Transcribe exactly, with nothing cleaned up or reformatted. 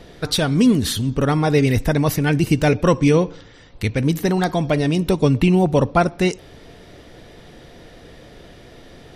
Mins, un programa de bienestar emocional digital propio que permite tener un acompañamiento continuo por parte